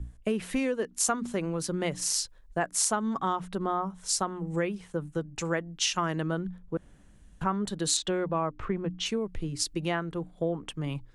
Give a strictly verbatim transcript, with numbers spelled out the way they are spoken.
A fear that something was amiss, that some aftermath, some wraith of the dread Chinaman would come to disturb our premature peace began to haunt me.